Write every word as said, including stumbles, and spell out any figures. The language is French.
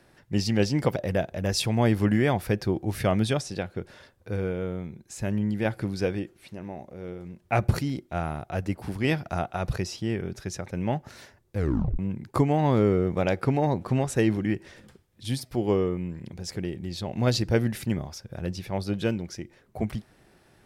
Mais j'imagine qu'elle a, elle a sûrement évolué en fait au, au fur et à mesure. C'est-à-dire que euh, c'est un univers que vous avez finalement euh, appris à, à découvrir, à, à apprécier euh, très certainement. Euh, comment, euh, voilà, comment, comment ça a évolué ? Juste pour... Euh, parce que les, les gens... Moi, je n'ai pas vu le film, alors, à la différence de John, donc c'est compliqué